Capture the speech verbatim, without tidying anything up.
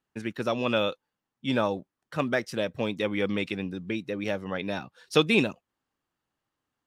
because I want to, you know, come back to that point that we are making in the debate that we having right now. So, Dino,